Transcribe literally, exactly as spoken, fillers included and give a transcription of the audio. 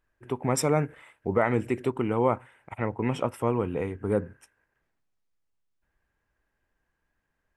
توك مثلا، وبعمل تيك توك اللي هو احنا ما كناش اطفال ولا ايه بجد.